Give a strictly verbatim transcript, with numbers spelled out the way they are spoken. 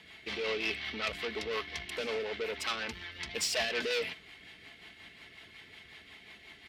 ability, I'm not afraid to work. Spend a little bit of time. It's Saturday.